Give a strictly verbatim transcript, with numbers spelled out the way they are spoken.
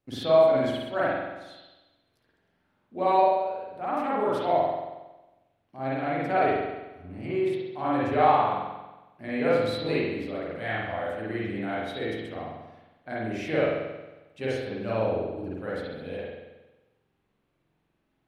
himself and his friends. Well, Donald Trump works hard. I, I can tell you. I mean, he's on a job, and he doesn't sleep. He's like a vampire. If you read the United States of Trump, and you should, just to know who the president is.